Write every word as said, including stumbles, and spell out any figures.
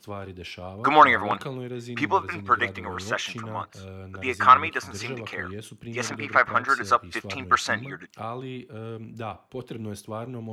Good morning, everyone. People have been predicting a recession for months, but the economy doesn't seem to care. The S and P five hundred is up fifteen percent year to date.